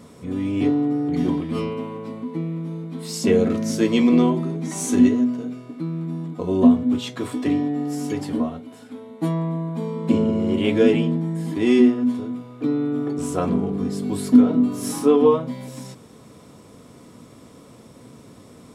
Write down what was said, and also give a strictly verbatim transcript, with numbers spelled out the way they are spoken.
и люблю. В сердце немного света, лампочка в тридцать ватт. Перегорит это, за новый спускаться в ад.